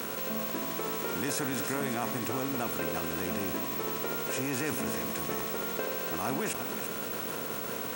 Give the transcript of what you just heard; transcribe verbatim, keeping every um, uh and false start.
Lissa is growing up into a lovely young lady. She is everything to me, and I wish...